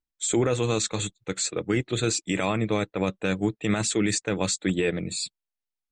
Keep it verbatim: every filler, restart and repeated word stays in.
Suures osas kasutatakse seda võitluses Iraani toetavate huti mässuliste vastu Jeemenis.